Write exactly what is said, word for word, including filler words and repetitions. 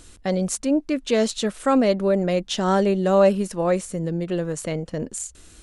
An instinctive gesture from Edwin made Charlie lower his voice in the middle of a sentence.